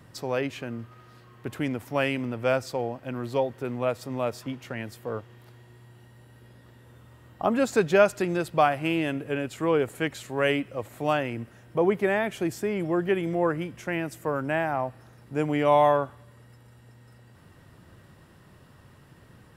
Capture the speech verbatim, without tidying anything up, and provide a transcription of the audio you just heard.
Insulation between the flame and the vessel and result in less and less heat transfer. I'm just adjusting this by hand, and it's really a fixed rate of flame, but we can actually see we're getting more heat transfer now than we are